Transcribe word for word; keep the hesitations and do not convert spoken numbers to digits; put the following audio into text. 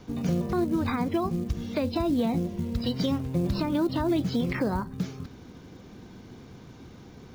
放入坛中，再加盐、鸡精、香油调味即可。